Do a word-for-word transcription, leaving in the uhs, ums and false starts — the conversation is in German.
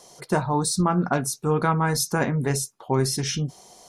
Hausmann als Bürgermeister im westpreußischen